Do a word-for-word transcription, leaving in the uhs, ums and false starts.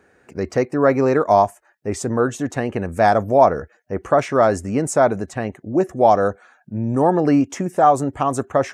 They take the regulator off, they submerge their tank in a vat of water. They pressurize the inside of the tank with water, normally two thousand pounds of pressure